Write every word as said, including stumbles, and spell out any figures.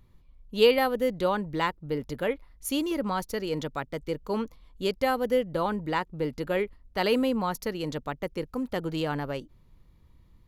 ஏழாவது Don black பெல்ட்டுகள் senior master என்ற பட்டத்திற்கும், எட்டாவது டான் பிளாக் பெல்ட்டுகள் தலைமை மாஸ்டர் என்ற பட்டத்திற்கும் தகுதியானவை.